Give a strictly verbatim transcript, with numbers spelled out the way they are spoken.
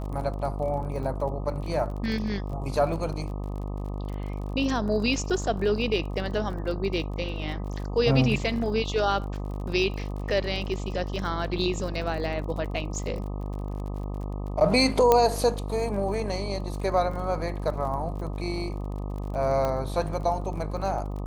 मैंने अपना फोन या लैपटॉप ओपन किया, मूवी चालू कर दी। नहीं हाँ, मूवीज तो सब लोग ही देखते हैं, मतलब हम लोग भी देखते ही हैं। कोई अभी रिसेंट मूवी जो आप वेट कर रहे हैं किसी का कि हाँ रिलीज होने वाला है बहुत टाइम से? अभी तो ऐसा कोई मूवी नहीं है जिसके बारे में मैं वेट कर रहा हूँ, क्योंकि आ, सच बताऊँ तो मेरे को ना